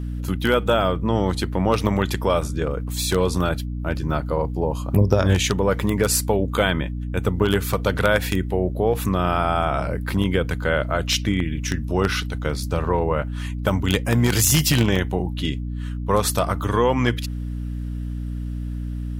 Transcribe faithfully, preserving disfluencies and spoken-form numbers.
У тебя, да, ну, типа, можно мультикласс сделать. Все знать одинаково плохо. Ну да. У меня еще была книга с пауками. Это были фотографии пауков на... Книга такая а четыре или чуть больше, такая здоровая. Там были омерзительные пауки. Просто огромный...